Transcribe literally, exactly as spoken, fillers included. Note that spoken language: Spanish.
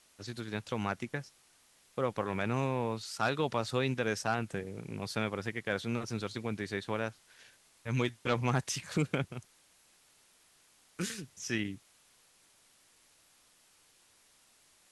situaciones traumáticas, pero por lo menos algo pasó interesante. No sé, me parece que quedarse en un ascensor cincuenta y seis horas es muy traumático. Sí.